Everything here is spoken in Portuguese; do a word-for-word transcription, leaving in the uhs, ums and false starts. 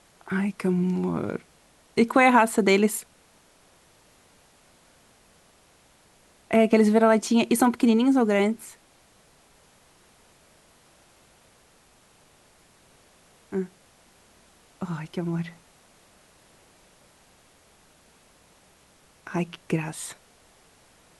Ai, que amor. E qual é a raça deles? É aqueles vira-latinha. E são pequenininhos ou grandes? Ah. Ai, que amor. Ai, que graça.